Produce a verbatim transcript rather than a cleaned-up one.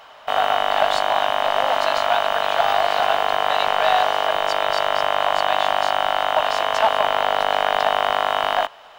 coastline. The wall exists around the British Isles are home to many rare threatened species and conservationists want to see tougher rules that protect them.